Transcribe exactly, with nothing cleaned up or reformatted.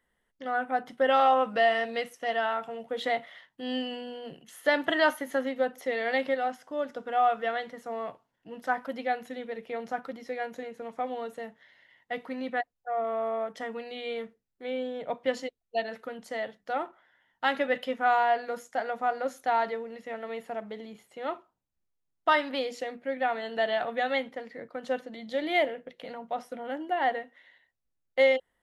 No, infatti, però vabbè, me Sfera comunque c'è, mhmm, sempre la stessa situazione, non è che lo ascolto, però ovviamente sono un sacco di canzoni perché un sacco di sue canzoni sono famose e quindi penso cioè quindi mi ho piacere di andare al concerto, anche perché fa lo sta lo fa allo stadio, quindi secondo me sarà bellissimo. Poi invece ho in programma di andare ovviamente al c concerto di Geolier, perché non posso non andare. E